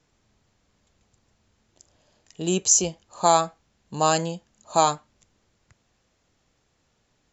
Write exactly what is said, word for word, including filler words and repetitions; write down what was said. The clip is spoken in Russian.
липси ха мани ха